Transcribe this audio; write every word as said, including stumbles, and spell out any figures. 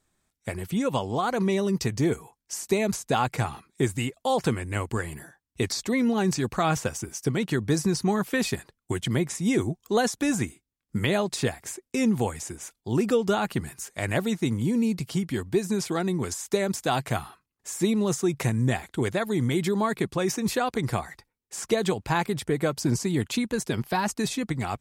And if you have a lot of mailing to do, Stamps dot com is the ultimate no-brainer. It streamlines your processes to make your business more efficient, which makes you less busy. Mail checks, invoices, legal documents, and everything you need to keep your business running with Stamps dot com. Seamlessly connect with every major marketplace and shopping cart. Schedule package pickups and see your cheapest and fastest shipping options